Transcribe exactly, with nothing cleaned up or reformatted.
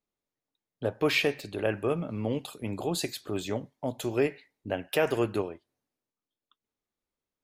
La pochette de l'album montre une grosse explosion entourée d'un cadre doré.